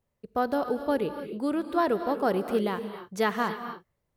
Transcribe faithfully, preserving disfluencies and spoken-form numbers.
ପଦ ଉପରେ ଗୁରୁତ୍ୱାରୋପ କରିଥିଲା, ଯାହା